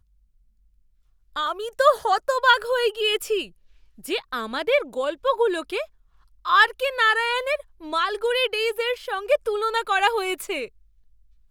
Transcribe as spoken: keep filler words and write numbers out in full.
আমি তো হতবাক হয়ে গিয়েছি যে আমাদের গল্পগুলোকে আর কে নারায়ণের মালগুড়ি ডেইজের সঙ্গে তুলনা করা হয়েছে!